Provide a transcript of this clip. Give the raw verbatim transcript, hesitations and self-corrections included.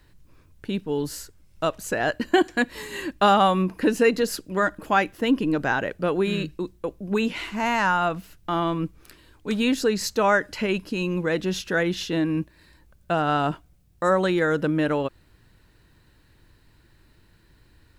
people's upset um, because they just weren't quite thinking about it. But we mm. we have, um, we usually start taking registration uh, earlier, the middle.